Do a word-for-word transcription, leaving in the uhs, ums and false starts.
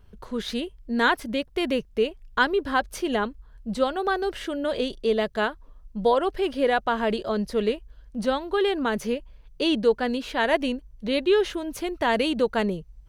খুশি, নাচ দেখতে দেখতে আমি ভাবছিলাম, জনমানবশূন্য এই এলাকা, বরফে ঘেরা পাহাড়ি অঞ্চলে, জঙ্গলের মাঝে এই দোকানি সারাদিন রেডিও শুনছেন তার এই দোকানে।